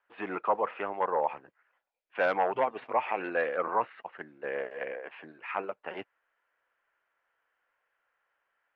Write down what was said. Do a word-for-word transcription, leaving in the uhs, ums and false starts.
اللي كبر فيها مرّة واحدة. فموضوع بصراحة ال الرصّة في ال في الحلة بتاعت